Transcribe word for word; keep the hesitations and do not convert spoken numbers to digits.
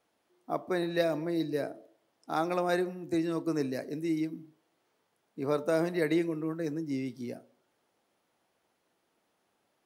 അപ്പനില്ല, അമ്മയില്ല, ആങ്ങളമാരും തിരിഞ്ഞു നോക്കുന്നില്ല. എന്തു ചെയ്യും? ഈ ഭർത്താവിൻ്റെ അടിയും കൊണ്ടുകൊണ്ട് എന്നും ജീവിക്കുക.